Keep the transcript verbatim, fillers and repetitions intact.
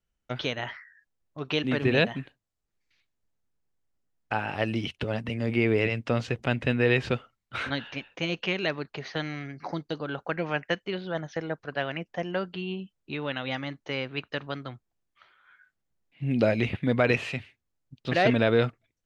quiera o que él Literal. permita. Ah, listo, la tengo que ver entonces para entender eso. No, ti- tienes que verla porque son, junto con los Cuatro Fantásticos, van a ser los protagonistas Loki y bueno, obviamente Víctor Von Doom. Dale, me parece. Pero a Entonces me ver, la veo.